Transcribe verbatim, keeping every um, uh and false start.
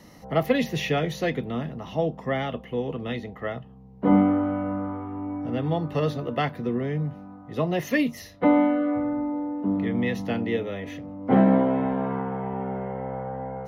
And I finished the show, say goodnight, and the whole crowd applaud, amazing crowd. And then one person at the back of the room is on their feet, giving me a standing ovation.